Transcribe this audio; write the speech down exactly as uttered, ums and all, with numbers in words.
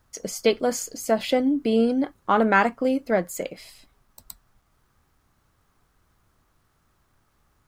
a stateless session being automatically thread safe.